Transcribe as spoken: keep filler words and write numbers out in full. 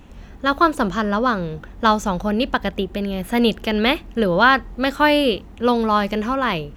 แล้วความสัมพันธ์ระหว่างเราสองคนนี่ปกติเป็นไงสนิทกันไหมหรือว่าไม่ค่อยลงรอยกันเท่าไหร่